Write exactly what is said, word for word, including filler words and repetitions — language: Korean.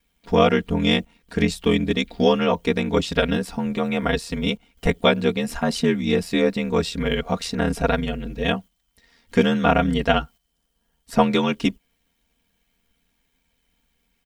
부활을 통해 그리스도인들이 구원을 얻게 된 것이라는 성경의 말씀이 객관적인 사실 위에 쓰여진 것임을 확신한 사람이었는데요. 그는 말합니다. 성경을 깊이